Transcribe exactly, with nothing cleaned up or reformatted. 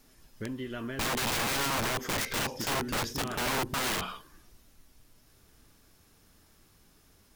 Wenn die Lamellen verstaubt sind, lässt die Kleidung nach.